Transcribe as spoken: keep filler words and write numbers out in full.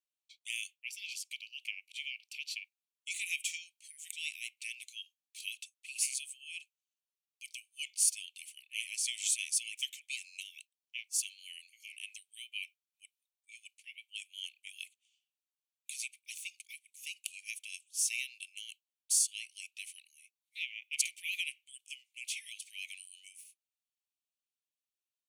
Yeah, wrestling is just good to look at, but you gotta touch it. You can have two perfectly identical cut pieces of wood, but the wood's still different, right? I see what you're saying. So, like, there could be a knot yeah. somewhere in one, and the robot would, you would probably want to be like, because I think, I would think you have to sand a knot slightly differently. Maybe. It's probably gonna, the material's probably gonna remove